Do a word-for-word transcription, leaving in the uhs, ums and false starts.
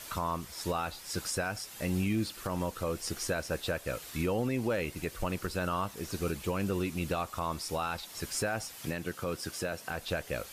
com slash success and use promo code success at checkout. The only way to get twenty percent off is to go to join delete me dot com slash success and enter code success at checkout.